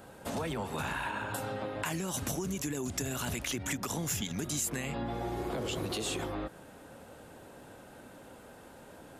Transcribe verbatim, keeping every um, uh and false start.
Voyons voir. Alors prenez de la hauteur avec les plus grands films Disney. Ah, j'en étais sûr.